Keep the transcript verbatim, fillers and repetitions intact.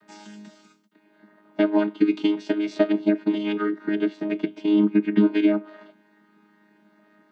Hey everyone, Q V King seventy-seven here from the Android Creative Syndicate team, here to do a video.